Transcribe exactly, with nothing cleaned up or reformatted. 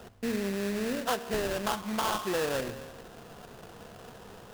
อืมโอเคมากๆเลย